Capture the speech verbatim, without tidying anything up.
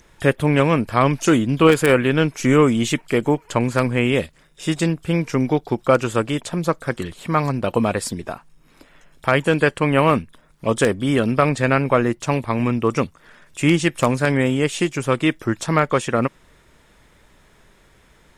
대통령은 다음 주 인도에서 열리는 주요 이십 개국 정상회의에 시진핑 중국 국가주석이 참석하길 희망한다고 말했습니다. 바이든 대통령은 어제 미 연방재난관리청 방문 도중 지 이십 정상회의에 시 주석이 불참할 것이라는